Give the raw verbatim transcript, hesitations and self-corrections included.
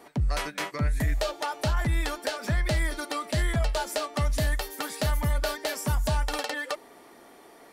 Nada de bandido. Eu pataria o teu gemido do que eu passo contigo. Dos que mandam de safado, digo.